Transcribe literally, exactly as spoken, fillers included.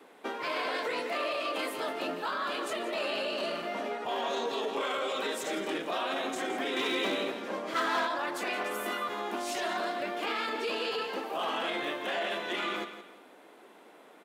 Everything is looking fine to me. All the world is too divine to me. How are tricks, sugar candy, fine and dandy.